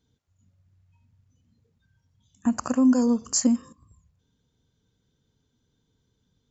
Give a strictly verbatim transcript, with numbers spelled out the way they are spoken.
открой голубцы